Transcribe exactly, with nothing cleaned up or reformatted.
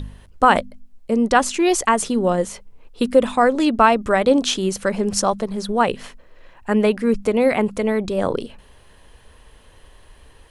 But, industrious as he was, he could hardly buy bread and cheese for himself and his wife, and they grew thinner and thinner daily.